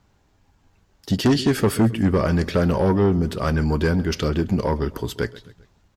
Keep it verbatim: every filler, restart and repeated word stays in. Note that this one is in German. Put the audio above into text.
Die Kirche verfügt über eine kleine Orgel mit einem modern gestalteten Orgelprospekt.